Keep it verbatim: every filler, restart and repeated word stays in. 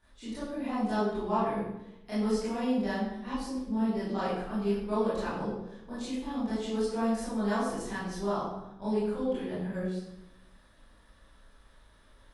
She took her hand down to water, and was drying them absent-minded like on the roller towel, when she found that she was drying someone else's hand as well, only colder than hers.